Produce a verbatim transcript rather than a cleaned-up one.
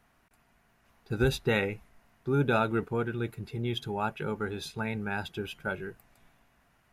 To this day, Blue Dog reportedly continues to watch over his slain master's treasure.